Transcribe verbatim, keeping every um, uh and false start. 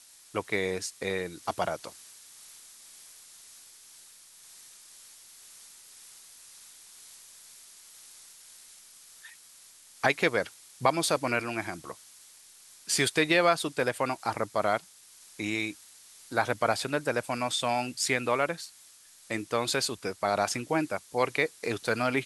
lo que es el aparato. Hay que ver. Vamos a ponerle un ejemplo. Si usted lleva su teléfono a reparar y la reparación del teléfono son cien dólares, entonces usted pagará cincuenta porque usted no eligió